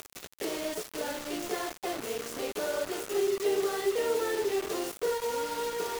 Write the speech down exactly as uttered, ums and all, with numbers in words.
This lucky stuff that makes me go to sleep to wonder, wonderful stuff.